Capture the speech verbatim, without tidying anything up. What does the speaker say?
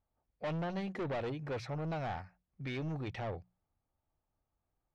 अन्नानै गोबारै गोरसावनो नाङा, बेयो मुगैथाव।